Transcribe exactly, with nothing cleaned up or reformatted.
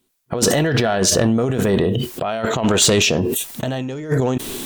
I was energized and motivated by our conversation, and I know you're going to